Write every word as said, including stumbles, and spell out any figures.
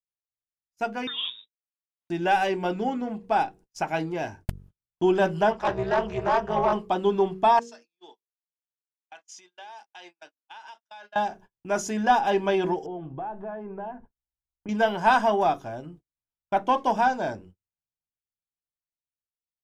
Sa gayon, sila ay manunumpa sa Kanya, tulad ng kanilang ginagawang panunumpa sa iyo. At sila ay nag-aakala na sila ay mayroong bagay na pinanghahawakan, katotohanan.